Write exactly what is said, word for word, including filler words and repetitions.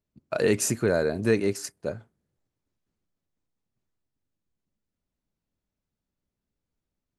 Eksikler yani. Direkt eksikler.